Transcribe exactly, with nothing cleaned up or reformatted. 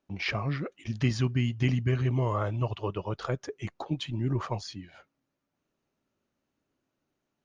Une charge, il désobéit délibérément à un ordre de retraite et continue l'offensive.